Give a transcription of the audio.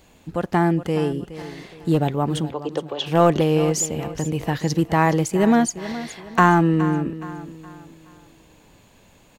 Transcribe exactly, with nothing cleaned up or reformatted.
importante y, y evaluamos un poquito pues roles, eh, aprendizajes vitales y demás. Um,